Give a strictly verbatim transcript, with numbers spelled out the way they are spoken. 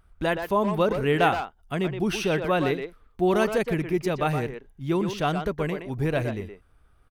प्लॅटफॉर्मवर रेडा आणि बुशशर्टवाले पोराच्या खिडकीच्या बाहेर येऊन शांतपणे उभे राहिले.